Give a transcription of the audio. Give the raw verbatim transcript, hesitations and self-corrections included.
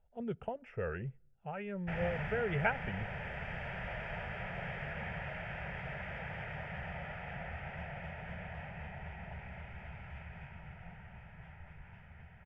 On the contrary, I am uh, very happy.